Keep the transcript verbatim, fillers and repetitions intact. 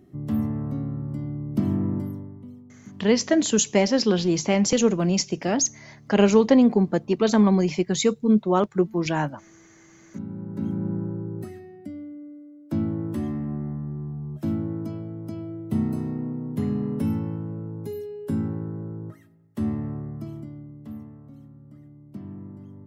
Resten suspeses les llicències urbanístiques que resulten incompatibles amb la modificació puntual proposada.